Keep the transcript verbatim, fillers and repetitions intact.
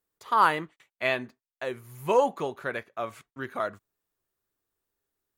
time and a vocal critic of Ricard.